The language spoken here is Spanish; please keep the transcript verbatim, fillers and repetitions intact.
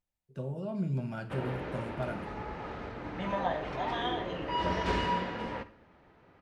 Todo, mi mamá, yo todo para mí. Mi mamá es mi mamá y